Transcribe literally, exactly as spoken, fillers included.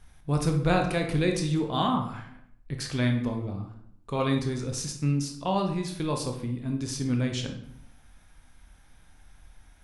"What a bad calculator you are!" exclaimed Danglars, calling to his assistance all his philosophy and dissimulation.